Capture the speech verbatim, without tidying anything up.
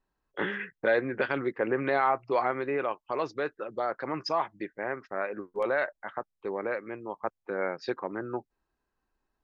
فاهمني، دخل بيكلمني: ايه يا عبدو عامل ايه؟ لا، خلاص بقيت بقى كمان صاحبي، فاهم؟ فالولاء اخدت ولاء منه، اخدت ثقة منه.